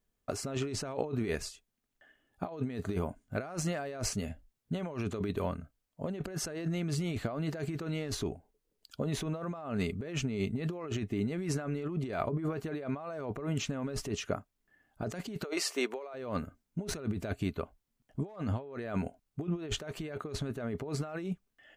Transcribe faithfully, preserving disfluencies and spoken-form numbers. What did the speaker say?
a snažili sa ho odviesť. A odmietli ho. Rázne a jasne. Nemôže to byť on. On je predsa jedným z nich a oni takíto nie sú. Oni sú normálni, bežní, nedôležití, nevýznamní ľudia, obyvatelia malého provinčného mestečka. A takýto istý bol aj on. Musel byť takýto. Von, hovoria mu. Buď budeš taký, ako sme ťa my poznali,